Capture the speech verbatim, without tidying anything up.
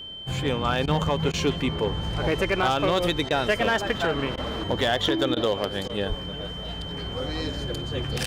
Film. I know how to shoot people. Okay, take a nice uh, photo. Not with the gun. Take so. a nice picture of me. Okay, actually turn it off, I think. Yeah.